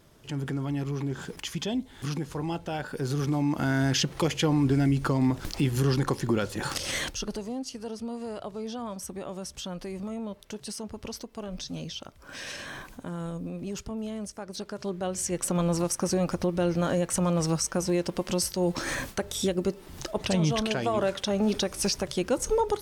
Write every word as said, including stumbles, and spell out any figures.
Wykonywania różnych ćwiczeń w różnych formatach, z różną e, szybkością, dynamiką i w różnych konfiguracjach. Przygotowując się do rozmowy, obejrzałam sobie owe sprzęty i w moim odczuciu są po prostu poręczniejsze. E, już pomijając fakt, że kettlebells, jak sama nazwa wskazuje, kettlebell, jak sama nazwa wskazuje, to po prostu taki jakby obciążony czajniczek, worek, czajniczek, coś takiego, co ma